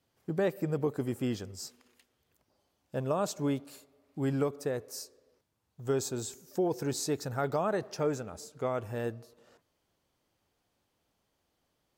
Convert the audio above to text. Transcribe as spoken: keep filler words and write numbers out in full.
We're back in the book of Ephesians. And last week we looked at verses four through six and how God had chosen us. God had